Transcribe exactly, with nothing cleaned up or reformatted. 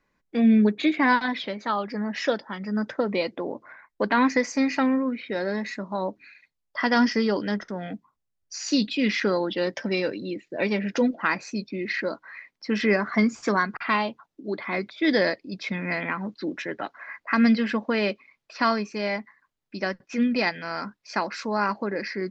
嗯，我之前的学校真的社团真的特别多。我当时新生入学的时候，他当时有那种戏剧社，我觉得特别有意思，而且是中华戏剧社，就是很喜欢拍舞台剧的一群人，然后组织的。他们就是会挑一些比较经典的小说啊，或者是